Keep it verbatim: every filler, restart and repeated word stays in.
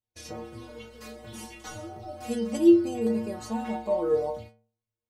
Il dripping che usava Apollo